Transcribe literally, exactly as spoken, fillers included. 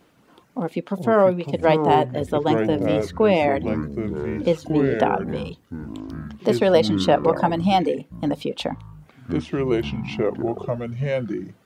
Or if you prefer, if you we prefer, could write that as the length of v squared is v dot v. This relationship will come in handy in the future. This relationship will come in handy